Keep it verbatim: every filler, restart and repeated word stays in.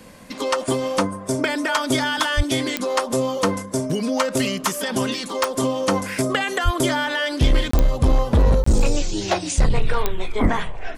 Coco, bend down, girl, and give me go go. Bumu e piti se moli coco. Bend down, girl, and give me go go go. And if you hear this song, I go with the back.